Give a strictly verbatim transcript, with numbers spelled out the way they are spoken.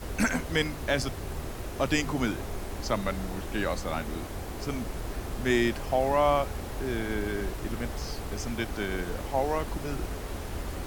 Men altså, og det er en komedie, som man måske også har regnet ud. Sådan med et horror øh, element, sådan lidt øh, horror-komedie.